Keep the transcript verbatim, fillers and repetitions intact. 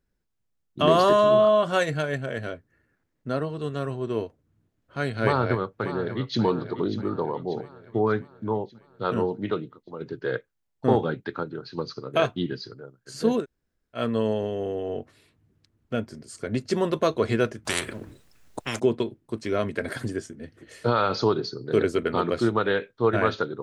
イメージ的には。ああー、はいはいはいはい。なるほど、なるほど。はいはいまあではい。もやっぱりね、リッチモンドとかウィンブルドンはもう公園の、あうん、の、緑に囲まれてて、うん。郊外って感じがしますからね、あ、いいですよね、あの辺ね。そう、あのーなんていうんですか、リッチモンドパークを隔てて、向こうとこっち側みたいな感じですね。ああ、そうですよね。それぞれのあの、場所。車で通りはい。ましたけど